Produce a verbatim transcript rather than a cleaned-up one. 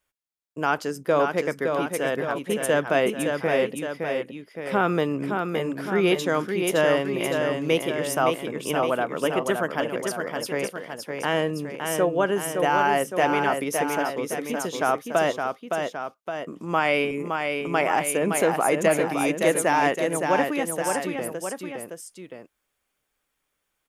not just go not pick just up your pizza and have pizza, pizza, but you could you could you could come and come and create your own pizza and, and make it yourself, make it yourself, and, you know, whatever, like a different kind of a different kind of experience, right? And so what is that? That may not be successful as a pizza shop, but but my my my essence of identity gets at, you know, what if we ask the student? What if we ask the student?